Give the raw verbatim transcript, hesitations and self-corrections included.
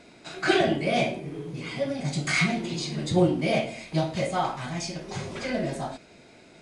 그런데 우리 할머니가 좀 가면 계시면 좋은데 옆에서 아가씨를 쿡 찔르면서